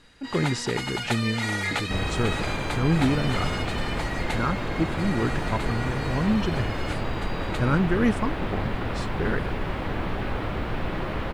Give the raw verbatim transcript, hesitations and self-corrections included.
I'm going to say that Jimmy and Louise didn't deserve that. No, indeed, I'm not. Not if you were to offer me an orange and a half. And I'm very fond of oranges, very.